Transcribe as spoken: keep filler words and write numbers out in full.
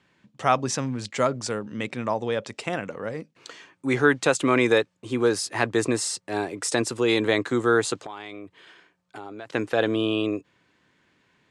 Probably some of his drugs are making it all the way up to Canada, right? We heard testimony that he was had business uh, extensively in Vancouver supplying uh, methamphetamine.